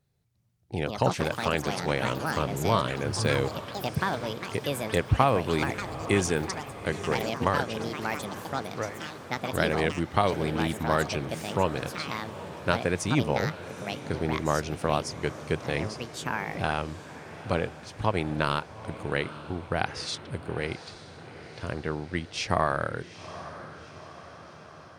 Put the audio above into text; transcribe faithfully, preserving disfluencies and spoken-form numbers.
you know, culture that finds its way on online, and so it probably it, isn't. It probably isn't a great margin. Right. Right. I mean, we probably need margin from it. Not that it's evil, because we need margin for lots of good good things. Um, but it's probably not a great rest, a great time to recharge.